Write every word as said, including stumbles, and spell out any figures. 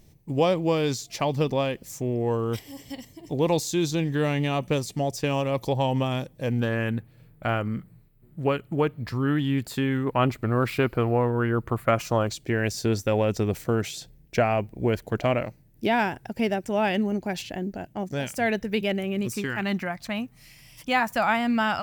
what was childhood like for little Susan growing up in a small town, Oklahoma? And then um, what what drew you to entrepreneurship, and what were your professional experiences that led to the first job with Cortado? Yeah. Okay. That's a lot in one question, but I'll yeah. start at the beginning and you Let's can kind of direct me. Yeah. So I am uh,